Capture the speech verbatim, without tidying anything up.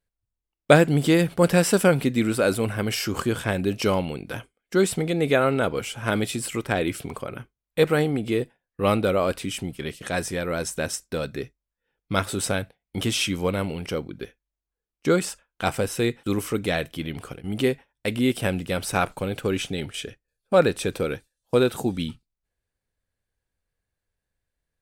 بعد میگه متاسفم که دیروز از اون همه شوخی و خنده جا موندم. جویس میگه نگران نباش، همه چیز رو تعریف میکنم. ابراهیم میگه ران داره آتیش میگیره که قضیه رو از دست داده، مخصوصا اینکه شیوانم اونجا بوده. جویس قفسه ظروف رو گردگیری میکنه، میگه اگه یکم دیگه هم صبر کنه طوریش نمیشه. حالت چطوره؟ خودت خوبی؟